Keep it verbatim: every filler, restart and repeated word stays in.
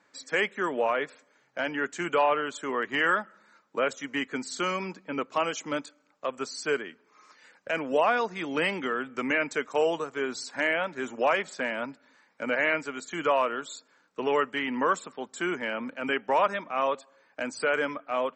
Take your wife and your two daughters who are here, lest you be consumed in the punishment of the city. And while he lingered, the men took hold of his hand, his wife's hand, and the hands of his two daughters, the Lord being merciful to him, and they brought him out and set him out